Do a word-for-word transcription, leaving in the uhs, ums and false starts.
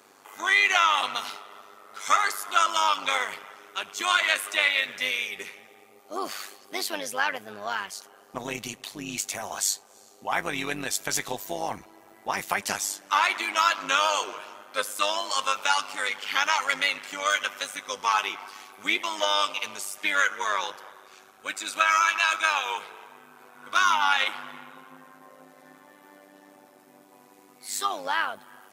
Freedom! Cursed no longer! A joyous day indeed! Oof, this one is louder than the last. Milady, please tell us. Why were you in this physical form? Why fight us? I do not know! The soul of a Valkyrie cannot remain pure in a physical body. We belong in the spirit world, which is where I now go. Goodbye! So loud.